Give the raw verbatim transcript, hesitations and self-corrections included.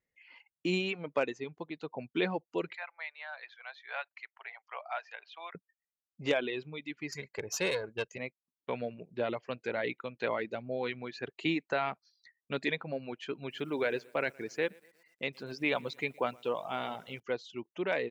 Y me parece un poquito complejo porque Armenia es una ciudad que, por ejemplo, hacia el sur ya le es muy difícil crecer, ya tiene como mu- ya la frontera ahí con Tebaida muy, muy cerquita, no tiene como muchos muchos lugares para crecer. Entonces, digamos que en cuanto a infraestructura